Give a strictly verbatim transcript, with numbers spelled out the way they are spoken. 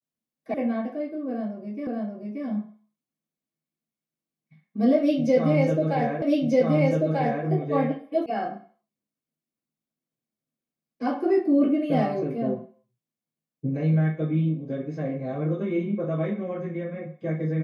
कर्नाटका ही को बना दोगे क्या बना दोगे क्या? मतलब एक इसका जगह है आंसर इसको दो यार, काट एक इसका जगह है आंसर इसको दो काट यार मुझे। क्या? आप कभी कूर्ग नहीं इसका आए हो आंसर क्या? दो। नहीं, मैं कभी उधर की साइड नहीं आया, मेरे को तो यही नहीं पता भाई नॉर्थ इंडिया में क्या क्या जगह